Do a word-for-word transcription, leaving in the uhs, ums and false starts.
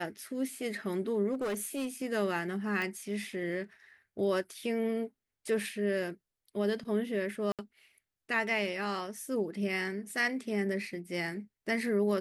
粗细程度，如果细细的玩的话，其实我听就是我的同学说，大概也要四五天、三天的时间。但是如果